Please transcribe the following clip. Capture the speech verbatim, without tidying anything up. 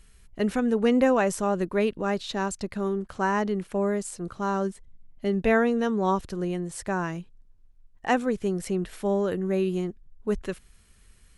And from the window I saw the great white Shasta cone clad in forests and clouds, and bearing them loftily in the sky. Everything seemed full and radiant with the